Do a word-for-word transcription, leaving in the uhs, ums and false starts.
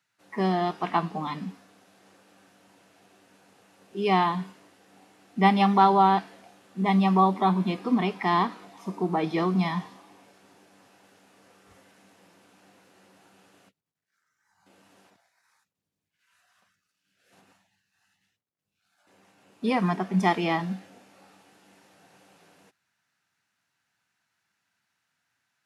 ke perkampungan. Iya. Dan yang bawa dan yang bawa perahunya itu mereka, suku Bajaunya. Iya, mata pencarian.